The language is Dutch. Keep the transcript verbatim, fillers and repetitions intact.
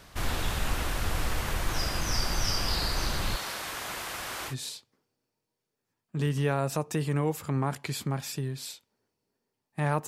Dus Lydia zat tegenover Marcus Marcius. Hij had